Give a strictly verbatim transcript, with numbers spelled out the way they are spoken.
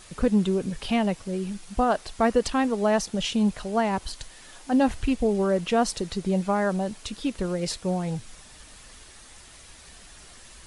I couldn't do it mechanically, but by the time the last machine collapsed, enough people were adjusted to the environment to keep the race going.